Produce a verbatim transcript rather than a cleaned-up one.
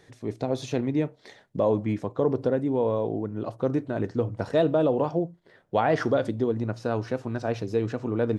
بيفتحوا السوشيال ميديا بقوا بيفكروا بالطريقه دي، و- وان الافكار دي اتنقلت لهم. تخيل بقى لو راحوا وعاشوا بقى في الدول دي نفسها، وشافوا الناس عايشه ازاي، وشافوا الاولاد